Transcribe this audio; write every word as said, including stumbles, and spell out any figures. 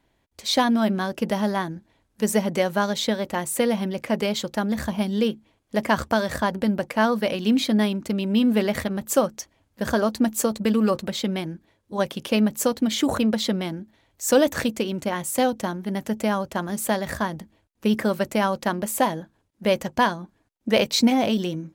תשענו אמר כדהלן, וזה הדבר אשר אעשה להם לקדש אותם לכהן לי, לקח פר אחד בן בקר ואלים שניים תמימים ולחם מצות, וחלות מצות בלולות בשמן, ורקיקי מצות משוחים בשמן, סולת חיטאים תעשה אותם ונתתיה אותם על סל אחד, והקרבתיה אותם בסל, ואת הפר, ואת שני האלים,